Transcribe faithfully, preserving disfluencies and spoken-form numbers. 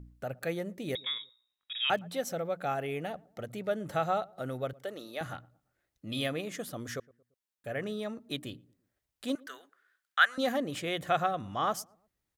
तर्कयन्ति यत् राज्यसर्वकारेण प्रतिबन्धः अनुवर्तनीयः, नियमेषु संशोधनं करणीयम् इति, किन्तु अन्यः निषेधः मास्तु